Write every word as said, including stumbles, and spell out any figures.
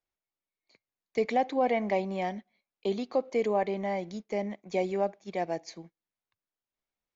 Teklatuaren gainean helikopteroarena egiten jaioak dira batzu.